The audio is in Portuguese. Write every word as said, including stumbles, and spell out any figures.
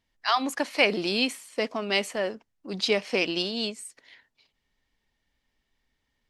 É uma música feliz, você começa o dia feliz.